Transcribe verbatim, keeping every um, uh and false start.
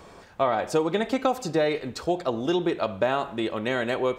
All right, so we're going to kick off today and talk a little bit about the Onera network.